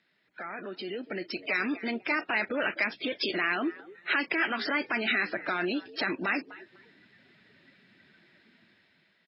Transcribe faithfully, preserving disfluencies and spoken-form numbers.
ក៏ដូចជារឿងពាណិជ្ជកម្មនិងការប្រែប្រួលអាកាសធាតុជាដើមហើយការដោះស្រាយបញ្ហាសកលនេះចាំបាច់